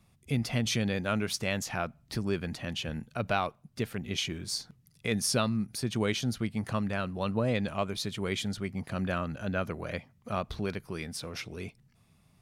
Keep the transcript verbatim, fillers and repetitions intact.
intention and understands how to live in tension about different issues. In some situations, we can come down one way, and in other situations, we can come down another way, uh, politically and socially.